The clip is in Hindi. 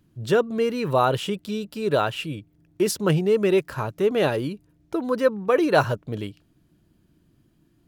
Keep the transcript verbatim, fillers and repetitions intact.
जब मेरी वार्षिकी की राशि इस महीने मेरे खाते में आई तो मुझे बड़ी राहत मिली।